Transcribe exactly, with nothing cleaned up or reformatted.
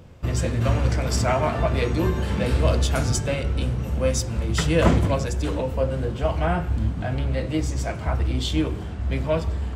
They said they don't want to come to Sarawak. What they do, they got a chance to stay in West Malaysia because they still offer them the job, man. Mm-hmm. I mean, that this is a part of the issue because